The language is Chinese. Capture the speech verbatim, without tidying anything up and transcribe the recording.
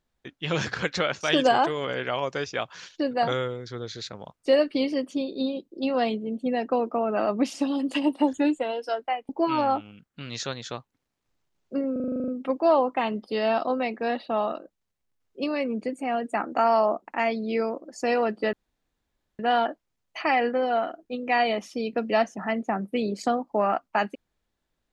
英文歌转翻译成是的，中文，然后在想，是的，嗯，说的是什么？觉得平时听英英文已经听得够够的了，不希望在他休闲的时候再。不过，嗯嗯，你说你说，嗯，不过我感觉欧美歌手，因为你之前有讲到 I U，所以我觉得泰勒应该也是一个比较喜欢讲自己生活，把自